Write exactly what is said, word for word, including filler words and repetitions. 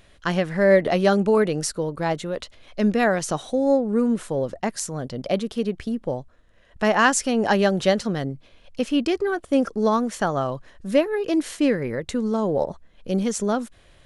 I have heard a young boarding school graduate embarrass a whole roomful of excellent and educated people by asking a young gentleman if he did not think Longfellow very inferior to Lowell in his love.